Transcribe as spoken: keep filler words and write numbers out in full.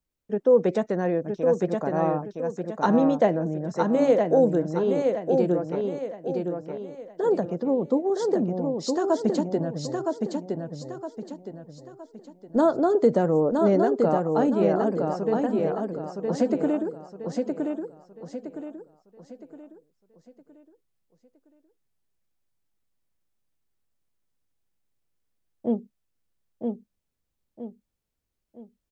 るとべちゃってなるような気がするから網みたいなのに乗せてオーブンに入れるわけ入れるわけなんだけどどうしても下がべちゃってなる下がべちゃってなる下がべちゃってなる下がべちゃってなるななんでだろうねなんでだろうアイディアあるかそれアイディアあるか教えてくれる教えてくれる教えてくれる教えてくれる教えてくれる教えてくれるうんうんうん